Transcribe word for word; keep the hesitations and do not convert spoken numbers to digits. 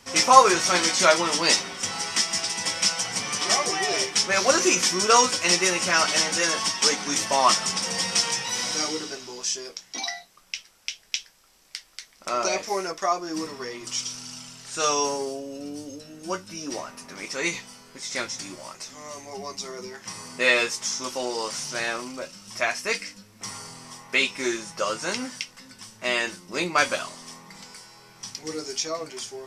He probably was trying to make sure I wouldn't win. Man, what if he threw those and it didn't count and it didn't like respawn? That would have been bullshit. At right. that point, I probably would have raged. So, what do you want, Dimitri? Which challenge do you want? Um, what ones are there? There's Triple Slam-tastic, Baker's Dozen, and Ring My Bell. What are the challenges for?